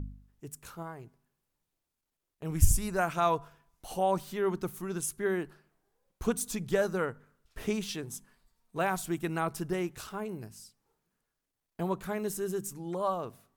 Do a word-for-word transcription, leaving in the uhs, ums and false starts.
It's kind. And we see that how Paul here with the fruit of the Spirit puts together patience last week and now today kindness. And what kindness is, it's love.